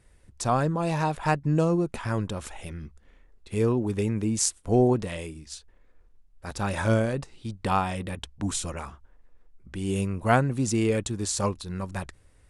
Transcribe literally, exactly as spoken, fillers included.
Time I have had no account of him, till within these four days, that I heard he died at Bussorah, being Grand Vizier to the Sultan of that